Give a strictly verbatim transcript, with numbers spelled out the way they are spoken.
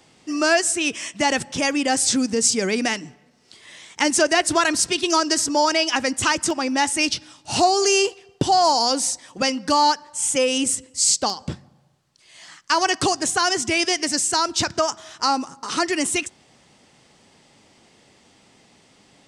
mercy that have carried us through this year. Amen. And so that's what I'm speaking on this morning. I've entitled my message, Holy Pause When God Says Stop. I want to quote the psalmist David. This is Psalm chapter um, one hundred six.